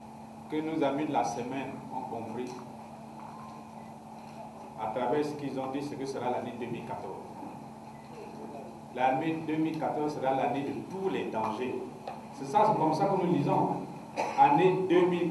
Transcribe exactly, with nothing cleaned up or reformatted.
que nos amis de la semaine ont compris à travers ce qu'ils ont dit, ce que sera l'année deux mille quatorze. L'année deux mille quatorze sera l'année de tous les dangers. C'est ça, c'est comme ça que nous lisons. Année deux mille quatorze.